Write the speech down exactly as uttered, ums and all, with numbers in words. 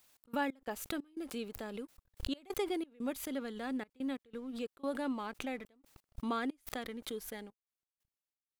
వాళ్ళ కష్టమైన జీవితాలు, ఎడతెగని విమర్శల వల్ల నటీనటులు ఎక్కువగా మాట్లాడటం మానేస్తారని చూశాను.